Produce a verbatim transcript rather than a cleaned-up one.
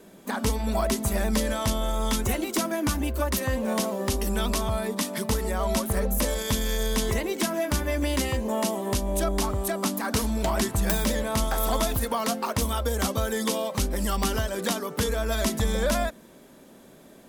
Tadum what it tell me now. Tell each other, mommy, kotengo. In a guy, he when you want sexy. Tell each other, mommy, minengo. Chop up, chop up, tadum what it tell me now. I saw it, I don't have a better go. And you're my little jalopera like